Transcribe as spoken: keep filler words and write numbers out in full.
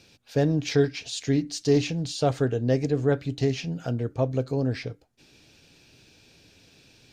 Fenchurch Street station suffered a negative reputation under public ownership.